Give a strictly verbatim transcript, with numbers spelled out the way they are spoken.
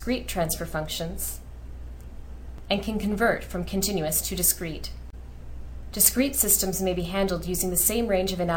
discrete transfer functions and can convert from continuous to discrete. Discrete systems may be handled using the same range of analysis